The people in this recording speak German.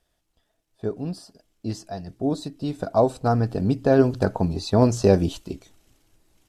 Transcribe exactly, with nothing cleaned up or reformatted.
Für uns ist eine positive Aufnahme der Mitteilung der Kommission sehr wichtig.